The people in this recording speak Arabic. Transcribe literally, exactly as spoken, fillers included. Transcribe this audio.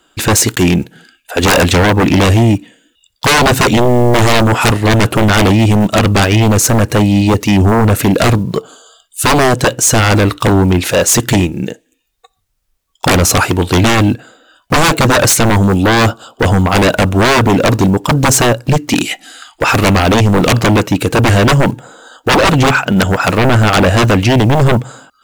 الفاسقين. فجاء الجواب الإلهي قال فإنها محرمة عليهم أربعين سنة يتيهون في الأرض فلا تأس على القوم الفاسقين. قال صاحب الظلال وهكذا أسلمهم الله وهم على أبواب الأرض المقدسة للتيه، وحرم عليهم الأرض التي كتبها لهم، والأرجح أنه حرمها على هذا الجيل منهم